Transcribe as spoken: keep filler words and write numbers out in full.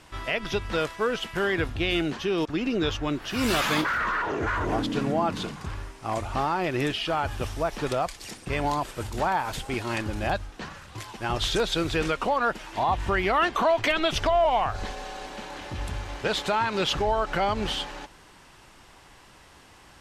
exit the first period of game two, leading this one two nothing. Austin Watson out high, and his shot deflected up, came off the glass behind the net. Now Sissons in the corner, off for Järnkrok, and the score! This time the score comes